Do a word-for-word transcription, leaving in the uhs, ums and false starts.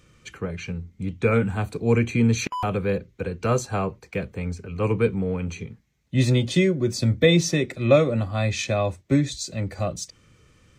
correction. You don't have to auto-tune the shit out of it, but it does help to get things a little bit more in tune. Use an E Q with some basic low and high shelf boosts and cuts.